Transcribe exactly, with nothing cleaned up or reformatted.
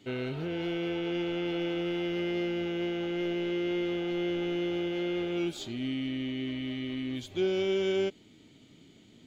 Existe